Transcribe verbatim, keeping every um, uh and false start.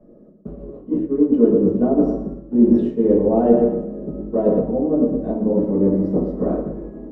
If you enjoyed these drums, please share, like, write a comment, and don't forget to subscribe.